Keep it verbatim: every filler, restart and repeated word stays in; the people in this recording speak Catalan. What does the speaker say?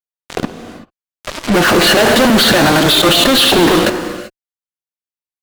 La falsedats mossega les sostres comporta